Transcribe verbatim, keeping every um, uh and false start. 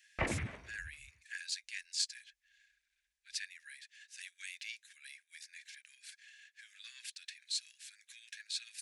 Marrying has against it. At any rate, they weighed equally with Nekhludoff, who laughed at himself and called himself